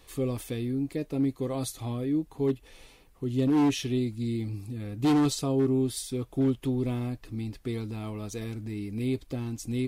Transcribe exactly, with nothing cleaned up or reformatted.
föl a fejünket, amikor azt halljuk, hogy, hogy ilyen ősrégi dinoszaurusz kultúrák, mint például az erdélyi néptánc, nép